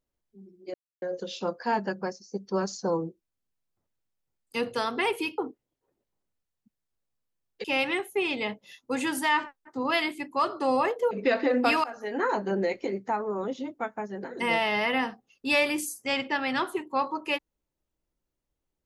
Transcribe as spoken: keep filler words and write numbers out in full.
Eu tô chocada com essa situação. Eu também fico. Que, minha filha? O José Arthur, ele ficou doido. E pior que ele não E pode o fazer nada, né? Que ele tá longe para fazer nada. era. E ele, ele também não ficou porque